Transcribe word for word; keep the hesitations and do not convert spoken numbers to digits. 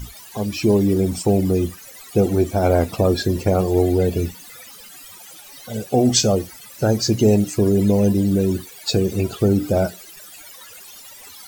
I'm sure you'll inform me that we've had our close encounter already. Uh, also, thanks again for reminding me to include that